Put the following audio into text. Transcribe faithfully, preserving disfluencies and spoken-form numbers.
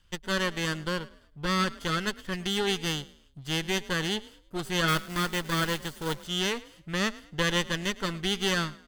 घरै दे अंदर ब्हा अचानक ठंडी होई गेई, जेह्दे करी कुसै आत्मा दे बारे च सोचियै में डरै कन्नै कंबी गेआ।